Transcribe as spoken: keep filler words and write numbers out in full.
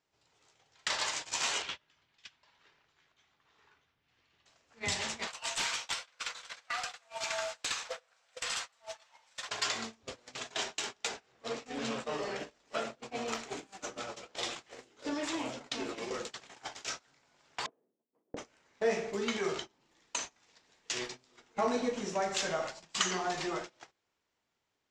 Hey, what are you doing? Help me get these lights set up so you know how to do it.